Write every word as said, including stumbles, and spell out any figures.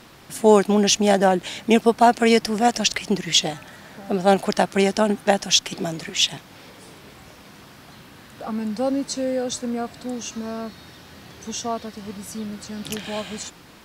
fort, mund është mja dalë. Mirë po pa përjetu vetë është këtë ndryshe. Dhe më thënë, kur ta përjeton, vetë është këtë ma ndryshe. A me ndoni që është mjaftueshme fushatat e vëdizimit që janë të uvavit?